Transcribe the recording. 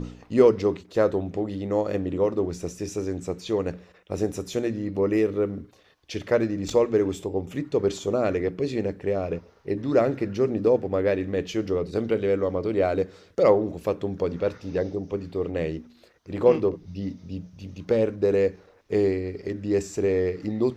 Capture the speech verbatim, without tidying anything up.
Io ho giochicchiato un pochino e mi ricordo questa stessa sensazione, la sensazione di voler mm, cercare di risolvere questo conflitto personale che poi si viene a creare e dura anche giorni dopo magari il match. Io ho giocato sempre a livello amatoriale, però comunque ho fatto un po' di partite, anche un po' di tornei. Mm. Ricordo di, di- di- di perdere e, e di essere indotto